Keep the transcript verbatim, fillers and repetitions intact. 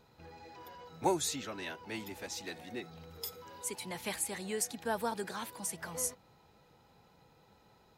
Moi aussi j'en ai un, mais il est facile à deviner. C'est une affaire sérieuse qui peut avoir de graves conséquences.